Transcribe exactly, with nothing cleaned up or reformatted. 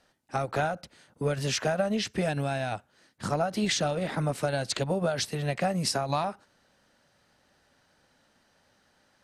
هاوکات وەرزشکارانیش پێیان وایە خەڵاتی شاوەی حەمەفەرج کە بۆ باشترینەکانی ساڵە